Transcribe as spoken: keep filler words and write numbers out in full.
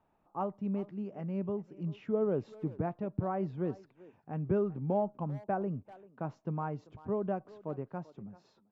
ultimately enables insurers to better price risk and build more compelling, customized products for their customers.